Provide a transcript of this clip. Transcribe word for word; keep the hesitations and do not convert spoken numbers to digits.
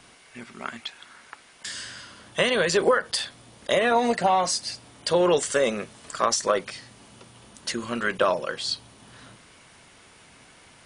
Never mind. Anyways, it worked. And it only cost, total thing, cost like two hundred dollars.